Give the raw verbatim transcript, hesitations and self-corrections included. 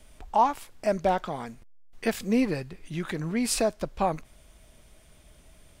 off and back on. If needed, you can reset the pump